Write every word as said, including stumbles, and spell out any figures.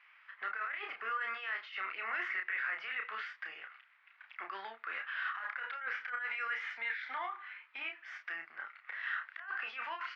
Но говорить было не о чем, и мысли приходили пустые, глупые, от которых становилось смешно и стыдно. Так его